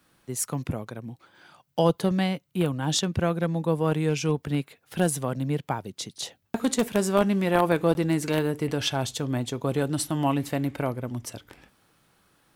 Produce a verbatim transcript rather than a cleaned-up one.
radijskom programu. O tome je u našem programu govorio župnik fra Zvonimir Pavičić. Kako će, fra Zvonimire, ove godine izgledati došašće u Međugorju, odnosno molitveni program u crkvi?